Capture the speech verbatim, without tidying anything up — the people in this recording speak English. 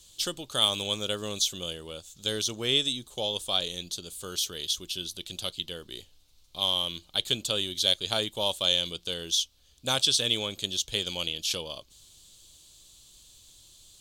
Triple Crown, the one that everyone's familiar with, there's a way that you qualify into the first race, which is the Kentucky Derby. Um, I couldn't tell you exactly how you qualify in, but there's not just anyone can just pay the money and show up.